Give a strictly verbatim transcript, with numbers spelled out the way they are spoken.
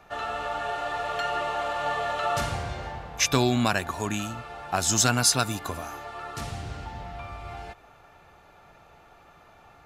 Čtou Marek Holý a Zuzana Slavíková.